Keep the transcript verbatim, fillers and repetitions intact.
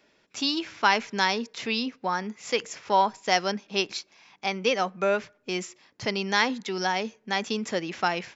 T five nine three one six four seven H and date of birth is twenty nine July nineteen thirty five